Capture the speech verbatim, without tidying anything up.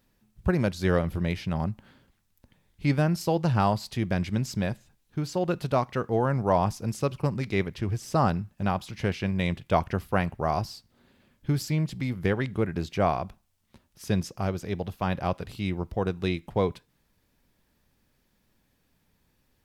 pretty much zero information on. He then sold the house to Benjamin Smith, who sold it to Doctor Orrin Ross and subsequently gave it to his son, an obstetrician named Doctor Frank Ross, who seemed to be very good at his job, since I was able to find out that he reportedly, quote,